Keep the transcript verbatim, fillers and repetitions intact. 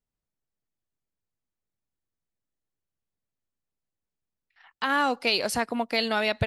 Ah, ok, o sea, como que él no había